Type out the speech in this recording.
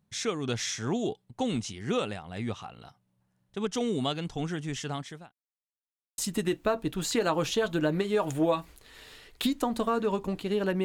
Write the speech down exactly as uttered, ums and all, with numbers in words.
摄入的食物供给热量来御寒了。这不中午嘛，跟同事去食堂吃饭。Cité des papes est aussi à la recherche de la meilleure voie. Qui tentera de reconquérir la